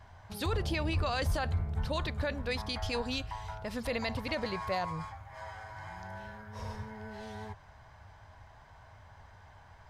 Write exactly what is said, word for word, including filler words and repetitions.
Absurde Theorie geäußert, Tote können durch die Theorie der fünf Elemente wiederbelebt werden.